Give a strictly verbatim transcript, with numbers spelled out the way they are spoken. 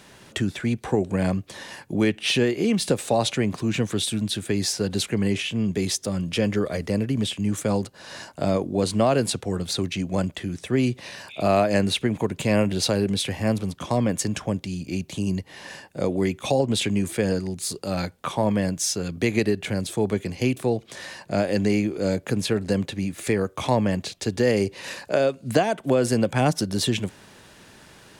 two three program, which uh, aims to foster inclusion for students who face uh, discrimination based on gender identity. Mister Neufeld uh, was not in support of S O G one two three, uh, and the Supreme Court of Canada decided Mister Hansman's comments in twenty eighteen, uh, where he called Mister Neufeld's uh, comments uh, bigoted, transphobic, and hateful, uh, and they uh, considered them to be fair comment today. Uh, that was in the past a decision of